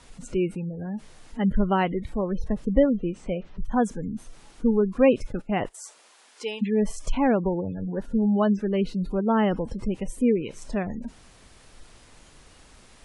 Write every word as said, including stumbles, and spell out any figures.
Miss Daisy Miller, and provided for respectability's sake with husbands, who were great coquettes, dangerous, terrible women with whom one's relations were liable to take a serious turn.